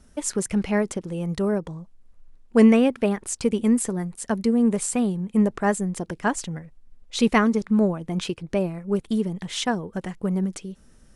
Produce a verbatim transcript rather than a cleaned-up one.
This was comparatively endurable. When they advanced to the insolence of doing the same in the presence of the customer, she found it more than she could bear with even a show of equanimity.